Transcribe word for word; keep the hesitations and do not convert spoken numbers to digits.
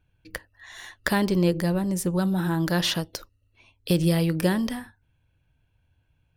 kandi neegabanizibwa amahanga ashatu: erya Uganda